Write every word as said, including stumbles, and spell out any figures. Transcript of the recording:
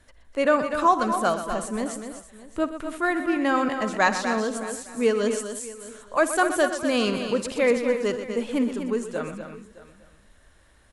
They don't call themselves pessimists, but prefer to be known as rationalists, realists, or some such name which carries with it the hint of wisdom.